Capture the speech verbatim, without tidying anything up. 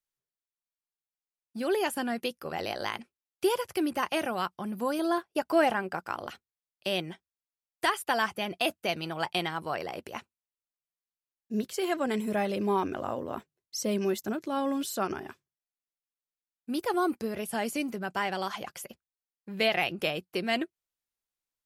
Julia sanoi pikkuveljellään, tiedätkö mitä eroa on voilla ja koiran kakalla? En. Tästä lähtien ettei minulle enää voileipiä. Miksi hevonen hyräili maamme laulua? Se ei muistanut laulun sanoja. Mitä vampyyri sai syntymäpäivälahjaksi? Verenkeittimen.